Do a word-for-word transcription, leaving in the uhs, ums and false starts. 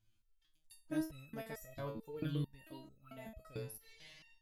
Like I said, I went a little bit over on that because